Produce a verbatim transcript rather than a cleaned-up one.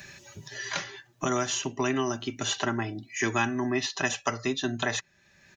Però és suplent a l'equip extremeny, jugant només tres partits en tres campionats.